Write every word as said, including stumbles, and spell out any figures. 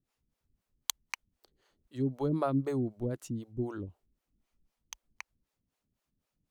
Yo buem ambe ubuati bolo.